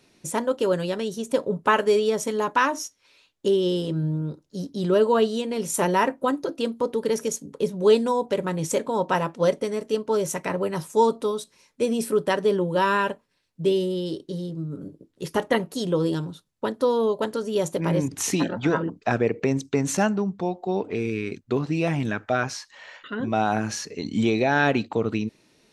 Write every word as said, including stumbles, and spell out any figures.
Pensando que, bueno, ya me dijiste un par de días en La Paz eh, mm, y, y luego ahí en el Salar, ¿cuánto tiempo tú crees que es, es bueno permanecer como para poder tener tiempo de sacar buenas fotos, de disfrutar del lugar, de eh, mm, estar tranquilo, digamos? ¿Cuánto, cuántos días te Mm, parece sí, yo, razonable? a ver, pens- pensando un poco, eh, dos días en La Paz, Ajá. más eh, llegar y coordinar.